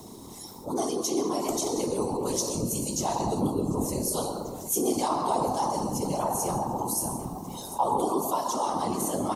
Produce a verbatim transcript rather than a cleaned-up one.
Una din cele mai recente preocupări științifice ale domnului profesor ține de actualitatea din Federația Rusă. Autorul face o analiză